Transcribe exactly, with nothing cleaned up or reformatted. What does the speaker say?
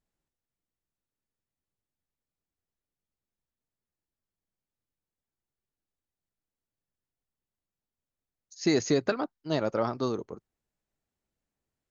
Sí, sí, está el manera trabajando duro por